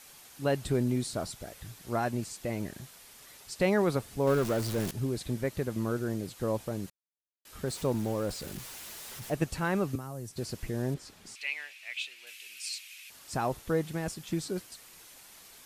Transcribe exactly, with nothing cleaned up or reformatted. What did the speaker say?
led to a new suspect, Rodney Stanger. Stanger was a Florida resident who was convicted of murdering his girlfriend, Crystal Morrison. At the time of Molly's disappearance, Stanger actually lived in Southbridge, Massachusetts.